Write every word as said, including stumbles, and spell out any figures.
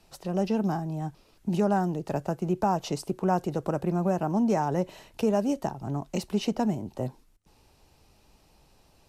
La Germania, violando i trattati di pace stipulati dopo la Prima Guerra Mondiale che la vietavano esplicitamente.